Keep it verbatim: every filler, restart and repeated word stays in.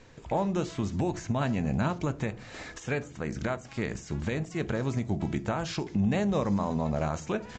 Onda su zbog smanjene naplate sredstva iz gradske subvencije prevozniku gubitašu nenormalno narasle,